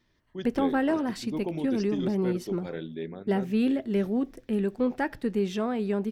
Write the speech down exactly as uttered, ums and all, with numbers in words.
met en valeur l'architecture et l'urbanisme, la ville, les routes et le contact des gens ayant